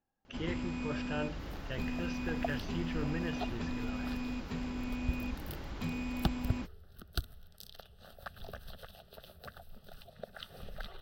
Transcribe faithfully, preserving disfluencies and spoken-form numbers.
Kirchenvorstand der Crystal Cathedral Ministries geleitet.